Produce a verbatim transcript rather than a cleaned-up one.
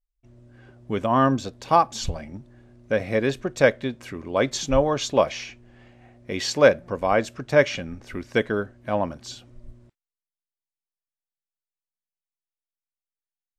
With arms atop sling, the head is protected through light snow or slush. A sled provides protection through thicker elements.